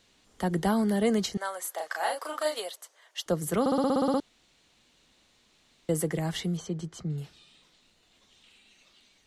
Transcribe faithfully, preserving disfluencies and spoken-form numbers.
Тогда у норы начиналась такая круговерть, что взрослые разыгравшимися детьми.